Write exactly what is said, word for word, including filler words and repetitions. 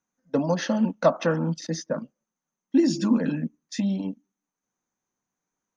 the motion capturing system. Please do a see